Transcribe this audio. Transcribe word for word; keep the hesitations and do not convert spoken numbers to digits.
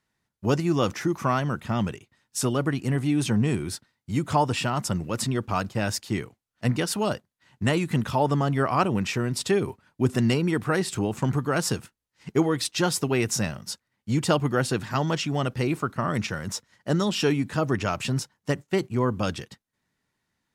Whether you love true crime or comedy, celebrity interviews or news, you call the shots on what's in your podcast queue. And guess what? Now you can call them on your auto insurance too, with the Name Your Price tool from Progressive. It works just the way it sounds. You tell Progressive how much you want to pay for car insurance, and they'll show you coverage options that fit your budget.